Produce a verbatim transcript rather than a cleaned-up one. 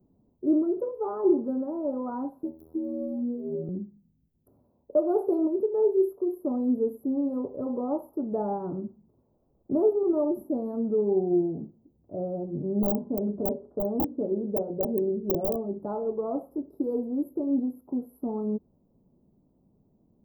E muito válido, né? Eu acho que eu gostei muito das discussões, assim, eu, eu gosto da... Mesmo não sendo, é, não sendo praticante aí da, da religião e tal, eu gosto que existem discussões